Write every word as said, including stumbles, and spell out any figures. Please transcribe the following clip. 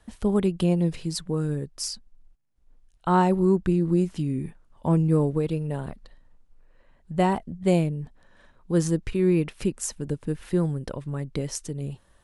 thought again of his words, "I will be with you on your wedding night." That then was the period fixed for the fulfillment of my destiny.